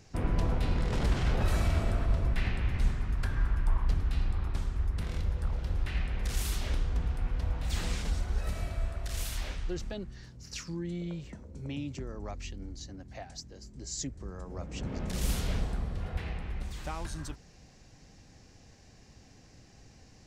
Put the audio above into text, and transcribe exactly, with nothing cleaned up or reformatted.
There's been three major eruptions in the past, the, the super eruptions. Thousands of